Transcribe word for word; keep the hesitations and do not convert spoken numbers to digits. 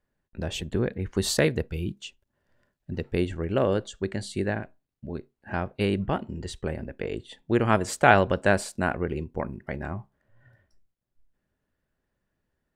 That should do it. If we save the page and the page reloads, we can see that we have a button display on the page. We don't have a style, but that's not really important right now.